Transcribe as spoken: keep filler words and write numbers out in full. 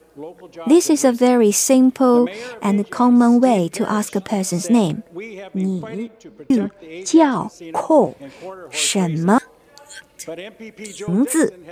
This is a very simple and common way to ask a person's name. 你叫空什么名字？